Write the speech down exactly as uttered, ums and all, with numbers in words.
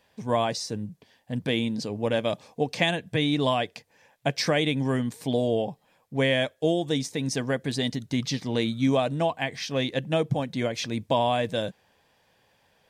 rice and, and beans or whatever? Or can it be like a trading room floor where all these things are represented digitally? You are not actually, at no point do you actually buy the